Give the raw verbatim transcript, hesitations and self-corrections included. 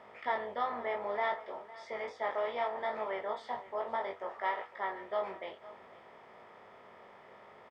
Candombe mulato, se desarrolla una novedosa forma de tocar candombe.